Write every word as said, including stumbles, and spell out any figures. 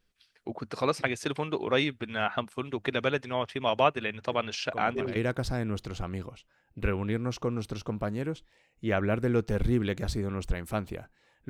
وكنت خلاص حجزت لي فندق قريب، ان فندق كده بلدي نقعد فيه مع بعض، لان طبعا الشقه عندي para ir a casa de nuestros amigos, reunirnos con nuestros compañeros y hablar de lo terrible que ha sido nuestra infancia,